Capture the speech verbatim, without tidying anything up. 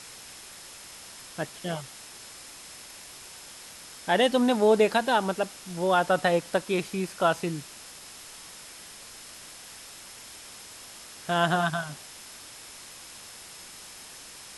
अरे तुमने वो देखा था, मतलब वो आता था एक तकेशीस कासिल। हाँ हाँ हाँ।